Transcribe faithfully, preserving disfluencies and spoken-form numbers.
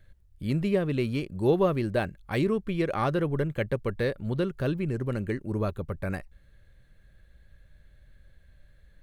இந்தியாவிலேயே கோவாவில் தான் ஐரோப்பியர் ஆதரவுடன் கட்டப்பட்ட முதல் கல்வி நிறுவனங்கள் உருவாக்கப்பட்டன.